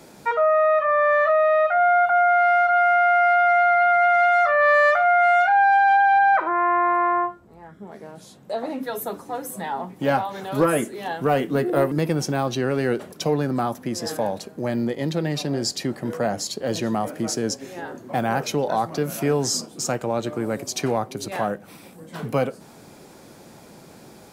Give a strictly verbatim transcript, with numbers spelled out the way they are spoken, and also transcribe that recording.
Everything feels so close now. Yeah, all the notes. right, yeah. right. Like uh, making this analogy earlier, totally the mouthpiece's yeah. fault. When the intonation is too compressed, as your mouthpiece is, yeah. an actual octave feels psychologically like it's two octaves yeah. apart. But